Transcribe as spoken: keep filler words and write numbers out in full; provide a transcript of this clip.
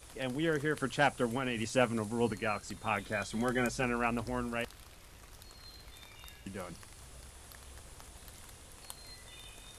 and we are here for chapter one eighty-seven of Rule the Galaxy podcast, and we're going to send it around the horn right. What are you doing?